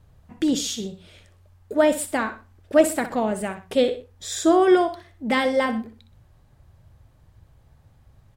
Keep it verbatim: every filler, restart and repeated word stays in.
Capisci questa, questa cosa che solo dalla